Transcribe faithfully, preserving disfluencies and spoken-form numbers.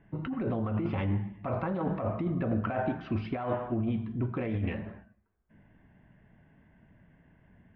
A l'octubre del mateix any pertany al Partit Democràtic Social Unit d'Ucraïna.